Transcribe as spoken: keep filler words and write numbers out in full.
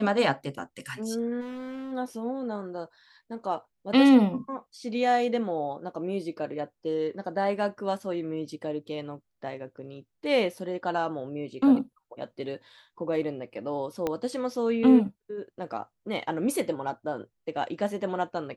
までやってたって感じ。うーん、あ、そうなんだ。なんか私の知り合いでもなんかミュージカルやって、うん、なんか大学はそういうミュージカル系の大学に行って、それからもうミュージカルやってる子がいるんだけど、うん、そう私もそういう、うん、なんかね、あの見せてもらったってか行かせてもらったんだ